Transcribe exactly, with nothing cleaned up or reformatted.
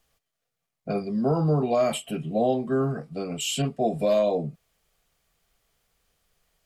Uh, the murmur lasted longer than a simple vowel.